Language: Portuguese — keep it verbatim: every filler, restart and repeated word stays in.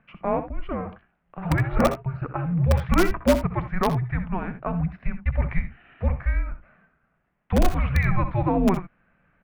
Ah, pois já. Ah, já, pois já. Ah, mostrei que pode aparecer há muito tempo, não é? Há muito tempo. E porquê? Porque todos os dias, a toda a hora,